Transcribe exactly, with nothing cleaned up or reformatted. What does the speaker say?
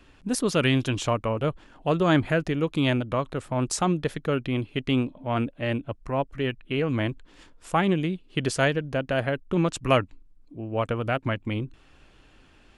This was arranged in short order. Although I'm healthy looking and the doctor found some difficulty in hitting on an appropriate ailment, finally he decided that I had too much blood, whatever that might mean.